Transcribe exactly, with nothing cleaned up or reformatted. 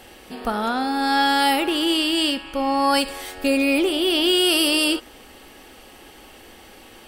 பாடி போய் கிள்ளி